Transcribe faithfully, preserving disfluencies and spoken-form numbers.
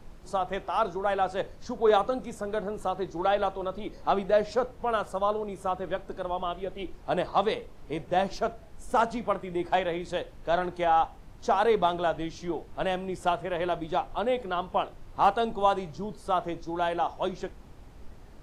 સાથે તાર જોડાયેલા છે, શું કોઈ આતંકી સંગઠન સાથે જોડાયેલા તો નથી? આવી દહેશત પણ આ સવાલોની સાથે વ્યક્ત કરવામાં આવી હતી અને હવે એ દહેશત સાચી પડતી દેખાઈ રહી છે, કારણ કે આ ચારે બાંગ્લાદેશીઓ અને એમની સાથે રહેલા બીજા અનેક નામ પણ આતંકવાદી જૂથ સાથે જોડાયેલા હોઈ શકે